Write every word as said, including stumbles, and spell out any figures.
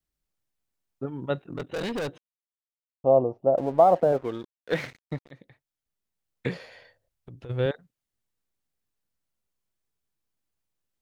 ما ت- ما تسألنيش أت- خالص، لا بعرف اكل. انت فاهم.